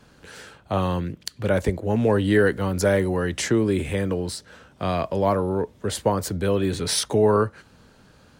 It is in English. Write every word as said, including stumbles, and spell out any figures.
Um, but I think one more year at Gonzaga where he truly handles uh, a lot of r- responsibility as a scorer,